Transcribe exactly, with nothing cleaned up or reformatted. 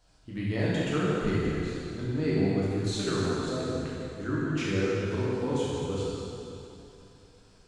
He began to turn the pages, and Mabel, with considerable excitement, drew her chair a little closer to listen.